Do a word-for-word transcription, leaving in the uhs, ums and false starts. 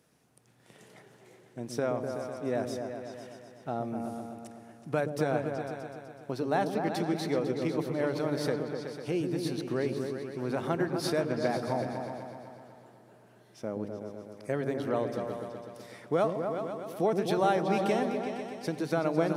And so, yes. Um, but uh, was it last week or two weeks ago, the people from Arizona said, hey, this is great. It was one hundred seven back home. So we, everything's relative. Well, fourth of July weekend, since it's on a Wednesday,